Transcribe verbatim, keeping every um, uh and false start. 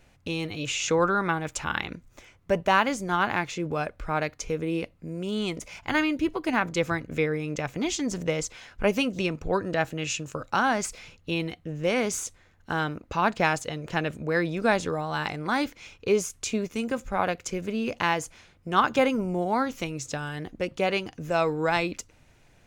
in a shorter amount of time. But that is not actually what productivity means. And I mean, people can have different varying definitions of this, but I think the important definition for us in this um, podcast and kind of where you guys are all at in life is to think of productivity as not getting more things done, but getting the right